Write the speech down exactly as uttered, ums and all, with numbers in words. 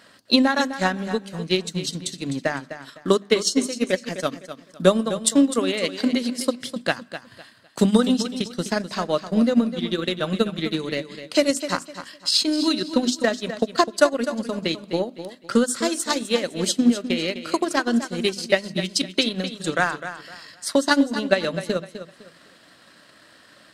이 나라 대한민국 경제의 중심축입니다. 롯데 신세계백화점, 명동 충무로의 현대식 소피가, 굿모닝시티 두산타워, 동대문 빌리올의 명동 빌리올의 캐레스타, 신구 유통시장이 복합적으로 형성돼 있고 그 사이사이에 오십여 개의 크고 작은 재래시장이 밀집돼 있는 구조라 소상공인과 영세업